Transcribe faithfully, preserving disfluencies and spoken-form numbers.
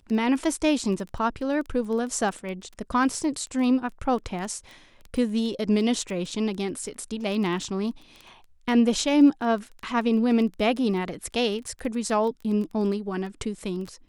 manifestations of popular approval of suffrage, the constant stream of protests to the administration against its delay nationally, and the shame of having women begging at its gates could result in only one of two things.